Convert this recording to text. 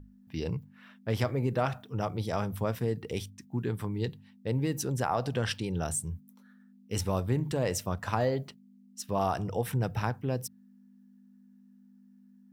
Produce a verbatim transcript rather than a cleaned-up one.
Weil ich habe mir gedacht und habe mich auch im Vorfeld echt gut informiert, wenn wir jetzt unser Auto da stehen lassen. Es war Winter, es war kalt, es war ein offener Parkplatz.